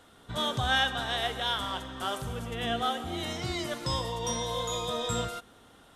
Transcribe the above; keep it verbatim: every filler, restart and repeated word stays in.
我慢慢呀，他思念了你。